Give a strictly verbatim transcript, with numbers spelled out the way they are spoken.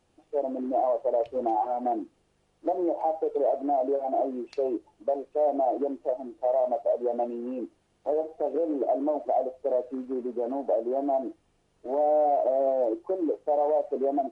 أكثر من مئة وثلاثين عاما لم يحقق لأبناء اليمن أي شيء، بل كان يمتهن كرامة اليمنيين ويستغل الموقع الاستراتيجي لجنوب اليمن وكل ثروات اليمن